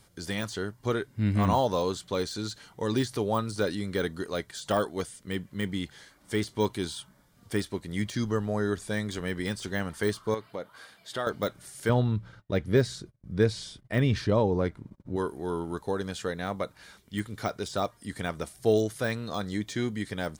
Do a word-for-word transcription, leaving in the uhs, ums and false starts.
is the answer. Put it mm-hmm. on all those places, or at least the ones that you can get a like. Start with maybe maybe Facebook is Facebook and YouTube are more your things, or maybe Instagram and Facebook. But start, but film like this this any show like we're we're recording this right now. But you can cut this up. You can have the full thing on YouTube. You can have